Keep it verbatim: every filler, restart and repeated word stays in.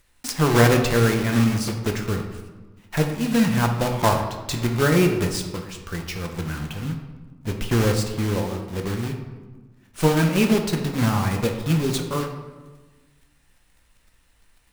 These hereditary enemies of the truth have even had the heart to degrade this first preacher of the mountain, the purest hero of liberty, for unable to deny that he was earth